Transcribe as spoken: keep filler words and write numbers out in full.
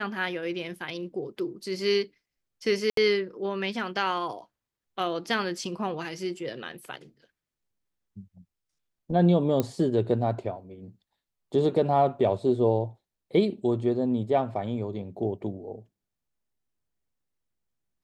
让他有一点反应过度，只是只是我没想到呃这样的情况，我还是觉得蛮烦的。那你有没有试着跟他挑明，就是跟他表示说，诶，我觉得你这样反应有点过度哦。